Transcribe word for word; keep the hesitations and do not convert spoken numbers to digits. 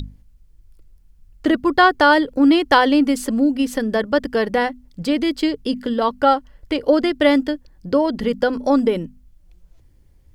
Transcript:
त्रिपुटा ताल उ'नें तालें दे समूह् गी संदर्भत करदा ऐ जेह्‌दे च इक लौह्‌का ते ओह्‌दे परैंत्त दो धृतम होंदे न।